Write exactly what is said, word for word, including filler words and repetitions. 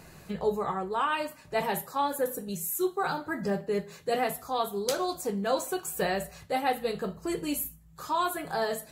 over our lives that has caused us to be super unproductive, that has caused little to no success, that has been completely causing us